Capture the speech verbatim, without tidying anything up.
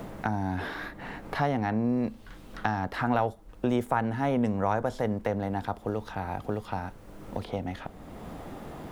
ถ้าอย่างนั้นทางเรารีฟันให้ หนึ่งร้อยเปอร์เซ็นต์ เต็มเลยนะครับคุณลูกค้าคุณลูกค้าโอเคไหมครับ